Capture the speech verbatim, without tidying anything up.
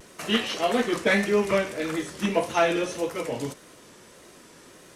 Each, I'd like to thank Gilbert and his team of tireless workers for hosting.